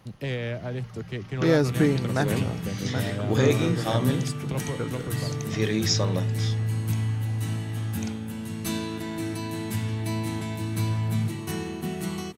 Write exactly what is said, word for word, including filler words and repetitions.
e ha detto che, che non P S P وهيجي عامل في رئيس صلت